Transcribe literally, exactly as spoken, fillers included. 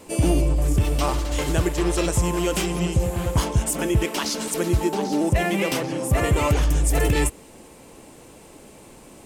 Uh, now my dreams all I see me on T V. Uh, spending the cash, spending the dough, give me the money, spending all, spending this.